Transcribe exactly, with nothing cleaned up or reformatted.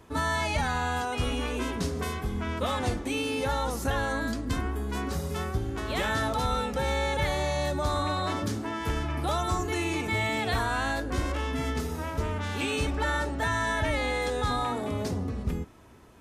Miami con el tío Sam. Ya volveremos con un dineral y plantaremos